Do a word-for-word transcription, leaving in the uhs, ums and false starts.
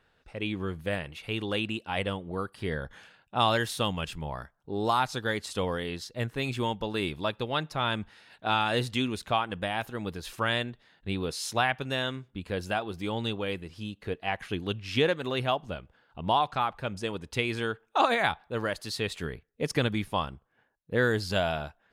Petty Revenge, Hey Lady, I Don't Work Here. Oh, there's so much more. Lots of great stories and things you won't believe. Like the one time uh, this dude was caught in a bathroom with his friend, and he was slapping them because that was the only way that he could actually legitimately help them. A mall cop comes in with a taser. Oh, yeah, the rest is history. It's going to be fun. There is uh,